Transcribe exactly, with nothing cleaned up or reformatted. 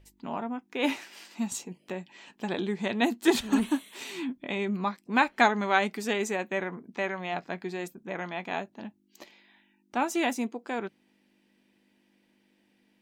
nuoramakkeen ja sitten tälle lyhennettynä. Ei Mäkkarmi vai kyseisiä term- termiä tai kyseistä termiä käyttänyt. Tanssiaisiin pukeudut